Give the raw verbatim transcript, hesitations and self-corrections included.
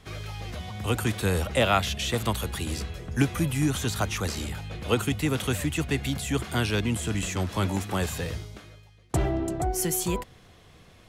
Recruteur, R H, chef d'entreprise, le plus dur, ce sera de choisir. Recrutez votre future pépite sur un jeune une solution point gouv point F R. Ceci est...